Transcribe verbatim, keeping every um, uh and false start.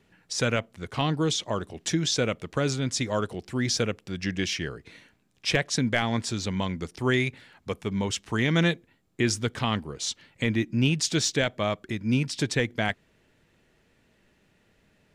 set up the Congress. Article two set up the presidency. Article three set up the judiciary. Checks and balances among the three, but the most preeminent is the Congress, and it needs to step up. It needs to take back